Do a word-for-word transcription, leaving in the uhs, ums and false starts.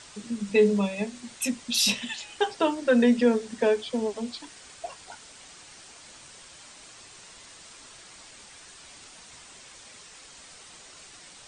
Deli manyak bir tipmiş. Adamı da ne gömdük akşam akşam.